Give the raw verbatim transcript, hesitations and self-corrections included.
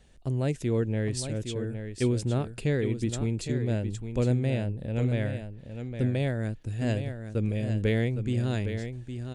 Unlike the ordinary Unlike stretcher, the ordinary stretcher, it was not carried was between not two carried men, between but, two a man men, and a mare. The mare at the head, the, the man bearing behind.